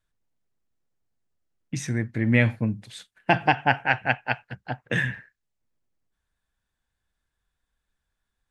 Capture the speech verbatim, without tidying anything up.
Y se deprimían juntos.